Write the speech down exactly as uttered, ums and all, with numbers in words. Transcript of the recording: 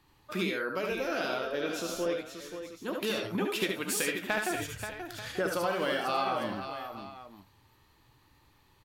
here, but uh, and it's just like, no kid, no kid would say that. Yeah, so anyway, um...